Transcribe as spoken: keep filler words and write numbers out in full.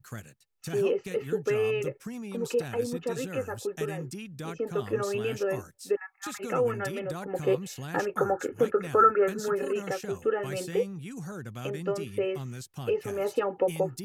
credit. To help es, get es your super, job the premium status it deserves at Indeed dot com slash arts. Just go to Indeed dot com slash arts right now and support our show by saying you heard about Indeed on this podcast.